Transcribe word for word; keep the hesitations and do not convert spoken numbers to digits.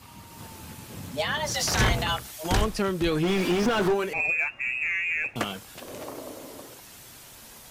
Giannis just signed up. Long-term deal. He he's not going.